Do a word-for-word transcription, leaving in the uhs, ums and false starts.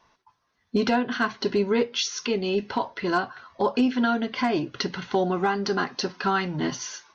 You don't have to be rich, skinny, popular, or even own a cape to perform a random act of kindness.